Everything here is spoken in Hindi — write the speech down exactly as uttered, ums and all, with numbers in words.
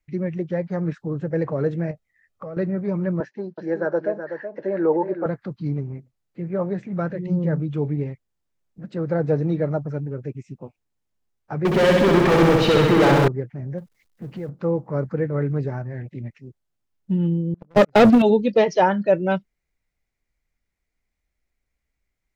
अल्टीमेटली क्या है कि हम स्कूल से पहले कॉलेज में, कॉलेज में भी हमने मस्ती की है ज्यादातर, ज्यादातर इतने लोगों की परख तो की नहीं है, क्योंकि ऑब्वियसली बात है, ठीक है अभी जो भी है बच्चे उतना जज नहीं करना पसंद करते किसी को। अभी क्या है कि अभी थोड़ी मैच्योरिटी आ होगी अपने अंदर, क्योंकि अब तो कॉर्पोरेट वर्ल्ड में जा रहे हैं अल्टीमेटली। हम्म और अब लोगों की पहचान करना